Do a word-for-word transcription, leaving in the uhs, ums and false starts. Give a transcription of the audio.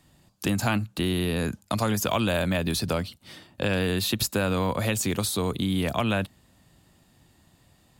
det internt i antageligvis alle mediehus i dag. Eh, Schibsted og, og helt sikkert også i Aller.